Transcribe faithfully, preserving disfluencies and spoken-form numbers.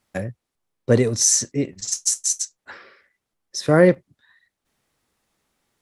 but it was it's it's very